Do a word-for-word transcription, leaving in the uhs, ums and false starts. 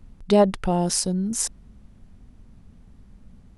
dead persons,